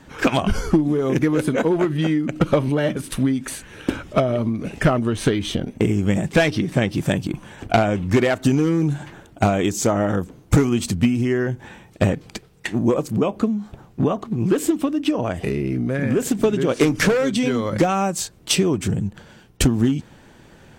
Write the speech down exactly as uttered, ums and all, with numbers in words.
Come on. Who will give us an overview of last week's um, conversation. Amen. Thank you, thank you, thank you. Uh, good afternoon. Uh, it's our privilege to be here at well, welcome, welcome. Listen for the joy. Amen. Listen for the Listen joy. Encouraging the joy. God's children to reach